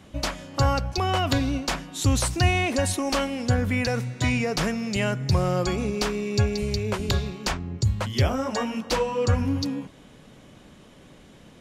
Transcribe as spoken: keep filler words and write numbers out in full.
ആത്മാവിൽ സുസ്നേഹ സുമങ്ങൾ വിടർത്തിയ ധന്യാത്മാവേ യാമം തോറും